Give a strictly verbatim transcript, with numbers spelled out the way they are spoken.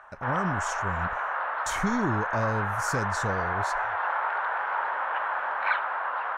arm restraint, two of said souls